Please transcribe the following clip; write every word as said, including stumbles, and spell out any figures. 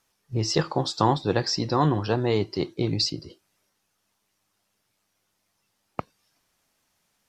Les circonstances de l'accident n'ont jamais été élucidées.